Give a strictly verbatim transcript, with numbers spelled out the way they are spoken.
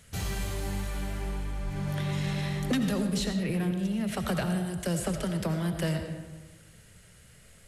نبدأ بالشأن الإيراني. فقد أعلنت سلطنة عمان